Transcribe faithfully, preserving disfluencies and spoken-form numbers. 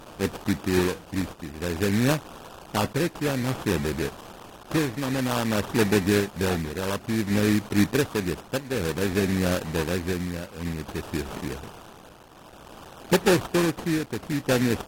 epicyklicky zraženia a tretia na slobode, čo znamená na slobode veľmi relatívnej pri prechode z tvrdého väzenia do väzenia o niečo širšieho. Toto storočie to čítanie